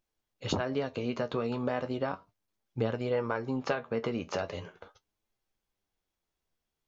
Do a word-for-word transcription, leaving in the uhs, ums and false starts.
Esaldiak editatu egin behar dira, behar diren baldintzak bete ditzaten.